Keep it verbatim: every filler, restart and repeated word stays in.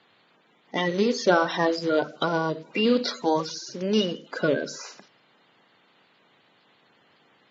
And Lisa has a, a beautiful sneakers.